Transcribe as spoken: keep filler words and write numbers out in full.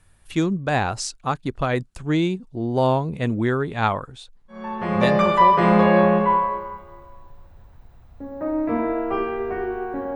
Fionn Bass occupied three long and weary hours, then performed